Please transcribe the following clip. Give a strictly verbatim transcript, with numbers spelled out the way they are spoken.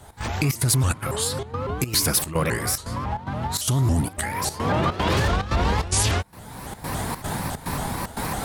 Estas manos, estas flores, son únicas.